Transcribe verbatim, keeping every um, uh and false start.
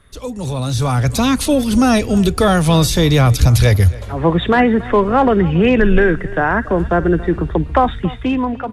Het is ook nog wel een zware taak volgens mij om de kar van het C D A te gaan trekken. Nou, volgens mij is het vooral een hele leuke taak, want we hebben natuurlijk een fantastisch team om